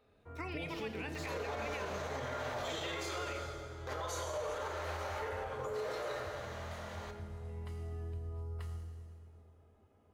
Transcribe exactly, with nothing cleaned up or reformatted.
พรุ่งนี้มันวันหยุดราชการแล้วหรือยัง